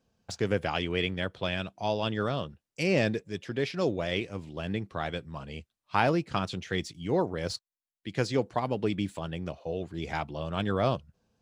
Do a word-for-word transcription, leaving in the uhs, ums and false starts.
task of evaluating their plan all on your own. And the traditional way of lending private money highly concentrates your risk because you'll probably be funding the whole rehab loan on your own.